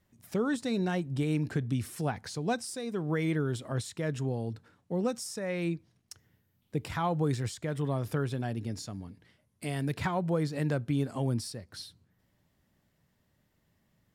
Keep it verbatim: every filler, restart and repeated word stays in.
Thursday night game could be flex. So let's say the Raiders are scheduled, or let's say the Cowboys are scheduled on a Thursday night against someone, and the Cowboys end up being oh and six.